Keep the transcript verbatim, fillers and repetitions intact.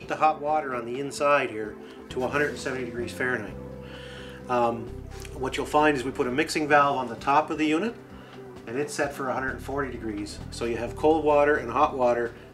the hot water on the inside here to one hundred seventy degrees Fahrenheit. Um, what you'll find is we put a mixing valve on the top of the unit and it's set for one hundred forty degrees. So you have cold water and hot water